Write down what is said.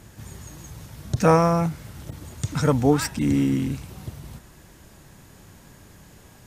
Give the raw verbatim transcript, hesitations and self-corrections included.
та Грабовський